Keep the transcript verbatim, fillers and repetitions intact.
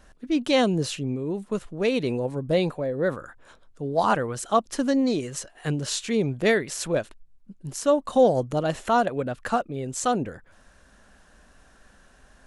We began this remove with wading over Banquang River. The water was up to the knees, and the stream very swift, and so cold that I thought it would have cut me in sunder.